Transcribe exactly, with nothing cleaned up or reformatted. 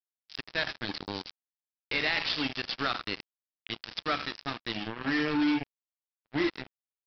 success principles, it actually disrupted. It disrupted something really, really